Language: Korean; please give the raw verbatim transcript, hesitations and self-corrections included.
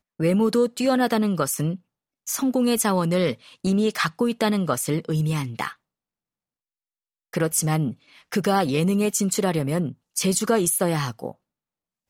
외모도 뛰어나다는 것은 성공의 자원을 이미 갖고 있다는 것을 의미한다. 그렇지만 그가 예능에 진출하려면 재주가 있어야 하고